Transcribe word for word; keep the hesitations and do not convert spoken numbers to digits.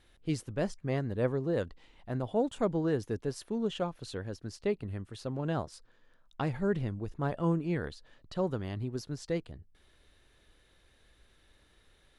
He's the best man that ever lived, and the whole trouble is that this foolish officer has mistaken him for someone else. I heard him with my own ears tell the man he was mistaken."